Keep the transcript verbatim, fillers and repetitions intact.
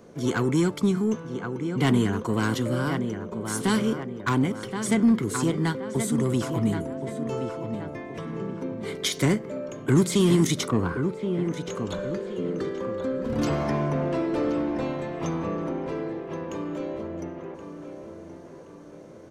Dí audioknihu Daniela Kovářová Vztahy Anet sedm plus jedna osudových omylů. Čte Lucie Juřičková.